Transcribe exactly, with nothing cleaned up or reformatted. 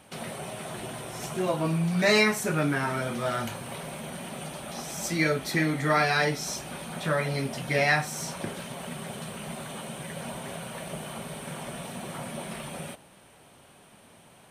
Still have a massive amount of uh, C O two, dry ice, turning into gas.